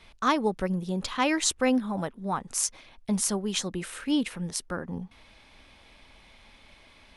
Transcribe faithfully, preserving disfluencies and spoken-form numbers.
I will bring the entire spring home at once, and so we shall be freed from this burden."